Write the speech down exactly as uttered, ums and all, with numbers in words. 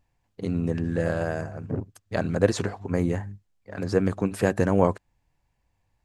ان ال يعني المدارس الحكوميه يعني زي ما يكون فيها تنوع